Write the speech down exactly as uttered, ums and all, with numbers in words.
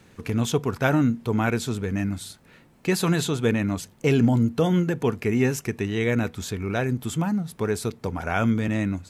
porque no soportaron tomar esos venenos. ¿Qué son esos venenos? El montón de porquerías que te llegan a tu celular en tus manos. Por eso tomarán venenos.